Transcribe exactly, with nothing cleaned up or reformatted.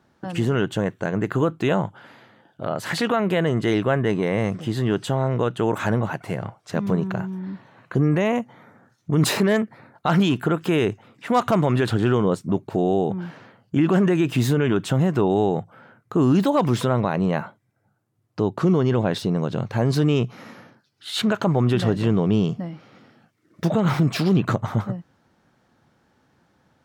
네. 귀순을 요청했다. 근데 그것도요. 어, 사실관계는 이제 일관되게 귀순 요청한 것 쪽으로 가는 것 같아요. 제가 음. 보니까. 근데 문제는 아니 그렇게 흉악한 범죄를 저질러 놓고 음. 일관되게 귀순을 요청해도 그 의도가 불순한 거 아니냐. 또 그 논의로 갈 수 있는 거죠. 단순히 심각한 범죄를 네. 저지른 놈이 네. 북한 가면 죽으니까. 네.